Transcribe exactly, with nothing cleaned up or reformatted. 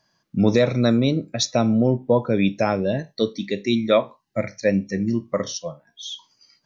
Modernament està molt poc habitada tot i que té lloc per trenta mil persones.